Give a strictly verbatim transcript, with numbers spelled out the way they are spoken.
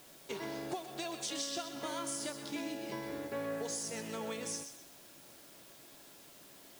Quando eu te chamasse aqui, você não está.